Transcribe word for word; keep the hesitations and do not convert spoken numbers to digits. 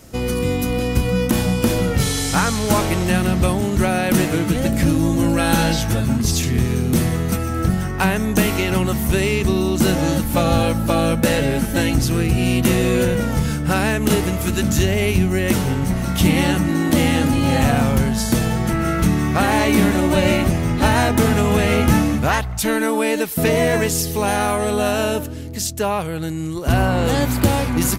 I'm walking down a bone-dry river, but the cool mirage runs true. I'm banking on the fables of the far, far better things we do. I'm living for the day you reckon, counting down the hours. I yearn away, I burn away, I turn away the fairest flower of love. 'Cause darling, love is